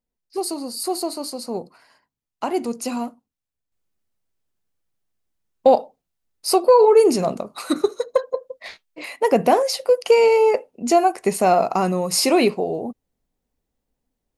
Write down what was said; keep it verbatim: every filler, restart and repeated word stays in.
そうそうそうそうそうそうそうそう。あれどっち派？お、そこはオレンジなんだ。なんか暖色系じゃなくてさ、あの、白い方。